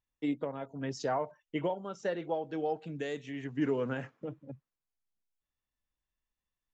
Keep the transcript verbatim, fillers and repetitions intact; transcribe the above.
e tornar comercial, igual uma série igual The Walking Dead virou, né?